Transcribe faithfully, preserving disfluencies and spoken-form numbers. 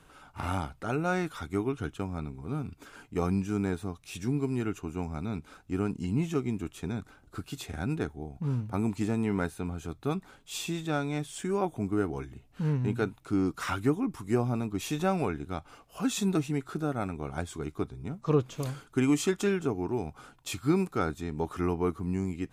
아, 달러의 가격을 결정하는 거는 연준에서 기준금리를 조정하는 이런 인위적인 조치는 극히 제한되고 음. 방금 기자님이 말씀하셨던 시장의 수요와 공급의 원리 음. 그러니까 그 가격을 부여하는 그 시장 원리가 훨씬 더 힘이 크다라는 걸 알 수가 있거든요. 그렇죠. 그리고 실질적으로 지금까지 뭐 글로벌 금융위기